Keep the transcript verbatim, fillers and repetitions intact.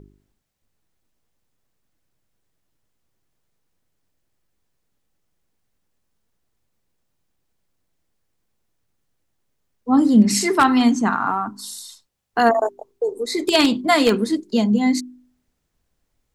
往影视方面想啊，呃，也不是电影，那也不是演电视，